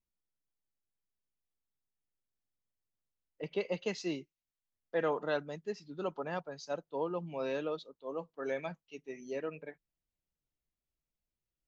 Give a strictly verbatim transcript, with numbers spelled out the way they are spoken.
Es que, es que sí. Pero realmente si tú te lo pones a pensar, todos los modelos o todos los problemas que te dieron